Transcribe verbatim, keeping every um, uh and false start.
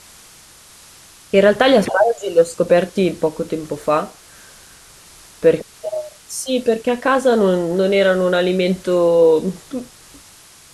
In realtà gli asparagi li ho scoperti poco tempo fa, perché sì, perché a casa non, non erano un alimento